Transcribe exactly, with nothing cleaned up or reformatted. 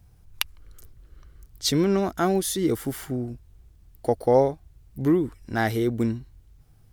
Kyim no ahosuo yɛ fufuw, kɔkɔɔ, blue na ahabun.